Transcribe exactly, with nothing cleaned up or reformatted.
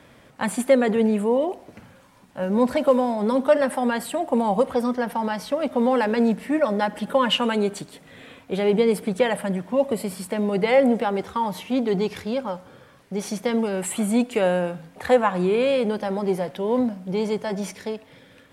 un système à deux niveaux, euh, montrer comment on encode l'information, comment on représente l'information et comment on la manipule en appliquant un champ magnétique. Et j'avais bien expliqué à la fin du cours que ce système modèle nous permettra ensuite de décrire des systèmes physiques très variés, notamment des atomes, des états discrets